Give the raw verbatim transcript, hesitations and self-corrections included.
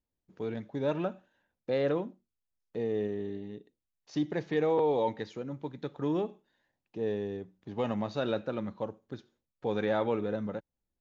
podrían cuidarla, pero eh, sí prefiero, aunque suene un poquito crudo, que pues bueno, más adelante a lo mejor pues podría volver a embarazar.